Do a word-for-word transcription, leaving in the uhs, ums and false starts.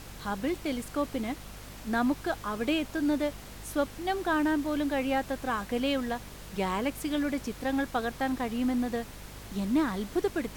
Hubble ടെലിസ്കോപ്പിന് നമുക്ക് അവിടെ എത്തുന്നത് സ്വപ്നം കാണാൻ പോലും കഴിയാത്തത്ര അകലെയുള്ള ഗാലക്സികളുടെ ചിത്രങ്ങൾ പകർത്താൻ കഴിയുമെന്നത് എന്നെ അത്ഭുതപ്പെടുത്തി.